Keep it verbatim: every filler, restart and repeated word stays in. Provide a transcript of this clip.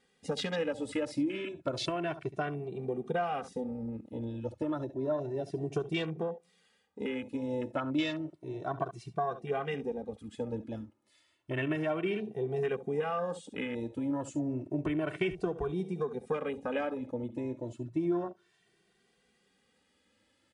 Organizaciones de la sociedad civil, personas que están involucradas en, en los temas de cuidado desde hace mucho tiempo, eh, que también eh, han participado activamente en la construcción del plan. En el mes de abril, el mes de los cuidados, eh, tuvimos un, un primer gesto político que fue reinstalar el comité consultivo.